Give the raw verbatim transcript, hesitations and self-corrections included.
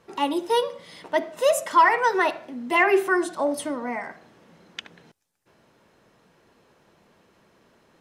anything, but this card was my very first ultra rare.